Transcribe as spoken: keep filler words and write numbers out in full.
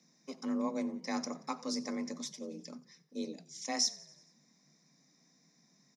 e hanno luogo in un teatro appositamente costruito, il Thesp